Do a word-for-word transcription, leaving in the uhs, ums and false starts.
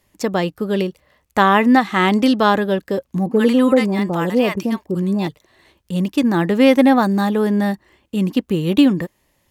ച്ച ബൈക്കുകളിൽ താഴ്ന്ന ഹാൻഡിൽബാറുകൾക്ക് മുകളിലൂടെ ഞാൻ വളരെയധികം കുനിഞ്ഞാൽ എനിക്ക് നടുവേദന വന്നാലോ എന്ന് എനിക്ക് പേടിയുണ്ട്.